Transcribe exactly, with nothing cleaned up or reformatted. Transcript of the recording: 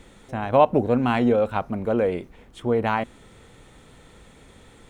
ใช่เพราะว่าปลูกต้นไม้เยอะครับมันก็เลยช่วยได้